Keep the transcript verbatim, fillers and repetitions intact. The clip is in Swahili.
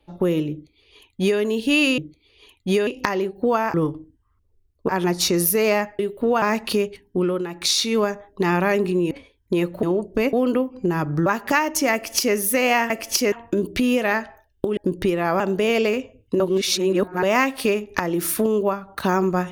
kweli. Jioni hii jioni alikuwa lo, anachezea ulikuwa wake ulonakishiwa na rangi nyeupe, nyekundu na blue. Wakati akichezea akichezea mpira mpira wa mbele na shingo yake alifungwa kamba